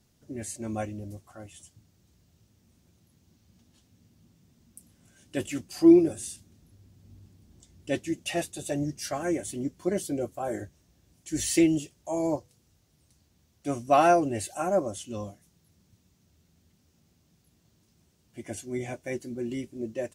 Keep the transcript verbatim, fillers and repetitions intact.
Yes, in the mighty name of Christ. That you prune us. That you test us and you try us and you put us in the fire to singe all the vileness out of us, Lord. Because we have faith and belief in the death